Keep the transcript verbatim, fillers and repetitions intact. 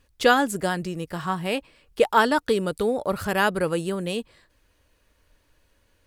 Charles Gandee نے کہا ہے کہ اعلی قیمتوں اور خراب رویوں نے